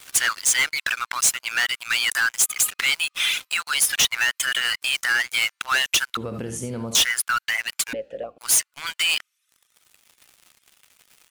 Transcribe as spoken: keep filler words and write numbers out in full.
u celoj zemlji, prema poslednjim merenjima jedanaest stepeni, jugoistočni vetar i dalje pojačan brzinom od šest do devet metara u sekundi.